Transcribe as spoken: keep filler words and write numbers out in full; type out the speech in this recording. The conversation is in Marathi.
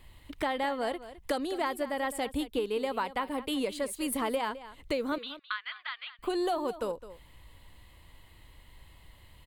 कार्डावर कमी व्याजदरासाठी केलेल्या वाटाघाटी यशस्वी झाल्या तेव्हा मी आनंदाने खुललो होतो.